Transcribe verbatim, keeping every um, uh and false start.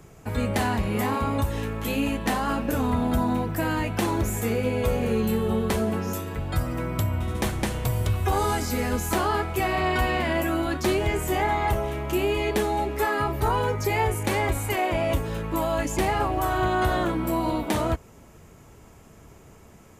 Vida real que dá bronca e conselhos. Hoje eu só quero dizer que nunca vou te esquecer, pois eu amo.